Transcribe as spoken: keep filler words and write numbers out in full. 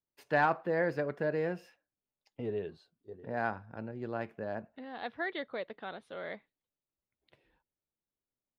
stout there. Is that what that is? It is. It is. Yeah, I know you like that. Yeah, I've heard you're quite the connoisseur.